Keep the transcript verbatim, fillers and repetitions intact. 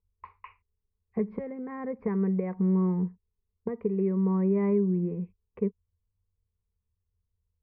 Acali maro camo dek ngo makiliyo moo ya i wiye.